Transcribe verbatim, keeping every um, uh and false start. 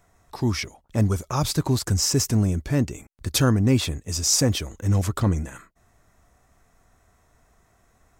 crucial. And with obstacles consistently impending, determination is essential in overcoming them.